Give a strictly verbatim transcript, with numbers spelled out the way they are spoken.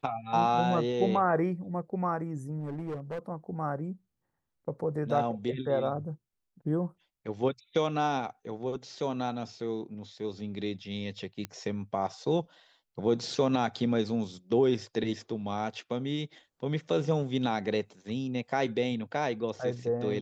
Um- Ah, Uma é. cumari, uma cumarizinha ali, ó. Bota uma cumari para poder dar Não, aquela beleza. temperada, viu? Eu vou adicionar, eu vou adicionar na seu, nos seus ingredientes aqui que você me passou. Eu vou adicionar aqui mais uns dois, três tomates para me, para me fazer um vinagretezinho, né? Cai bem, não cai? Igual você Aí citou bem.